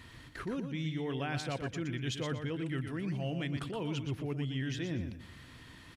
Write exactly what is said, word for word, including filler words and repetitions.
could be your last opportunity to start building your dream home and close before the year's end.